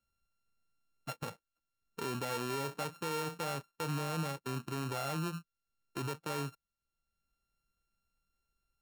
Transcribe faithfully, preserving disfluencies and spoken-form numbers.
E daí eu passei essa semana em Trindade e depois